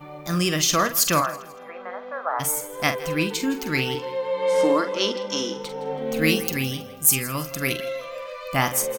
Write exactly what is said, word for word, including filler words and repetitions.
and leave a short story three minutes or less at three two three, four eight eight, three three zero three. That's